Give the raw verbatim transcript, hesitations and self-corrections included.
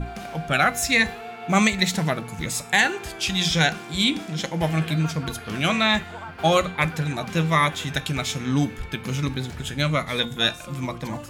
operację. Mamy ileś to warunków. Jest AND, czyli że i, że oba warunki muszą być spełnione. OR, alternatywa, czyli takie nasze lub, tylko że lub jest wykluczeniowe, ale w, w matematyce